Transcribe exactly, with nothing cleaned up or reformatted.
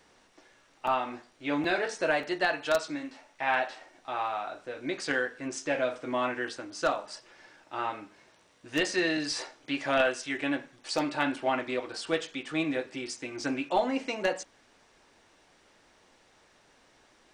Um, you'll notice that I did that adjustment at uh, the mixer instead of the monitors themselves. Um, this is because you're going to sometimes want to be able to switch between the, these things, and the only thing that's